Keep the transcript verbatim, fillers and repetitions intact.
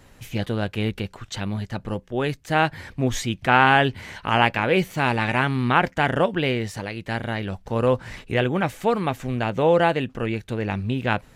Y a todo aquel que escuchamos esta propuesta musical, a la cabeza, a la gran Marta Robles, a la guitarra y los coros, y de alguna forma fundadora del proyecto de Las Migas.